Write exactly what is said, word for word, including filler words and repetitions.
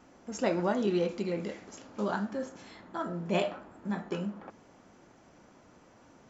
I was like why you reacting like that oh I'm just not that nothing